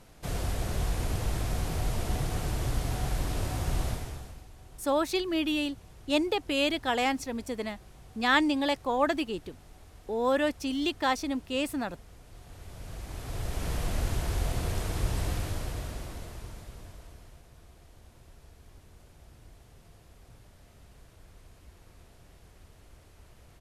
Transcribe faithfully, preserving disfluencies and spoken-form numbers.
Social മീഡിയയിൽ എൻറെ പേര് കളയാൻ ശ്രമിച്ചതിന് ഞാൻ നിങ്ങളെ കോടതി കേറ്റും. ഓരോ ചില്ലിക്കാശിനും കേസ് നടത്തും.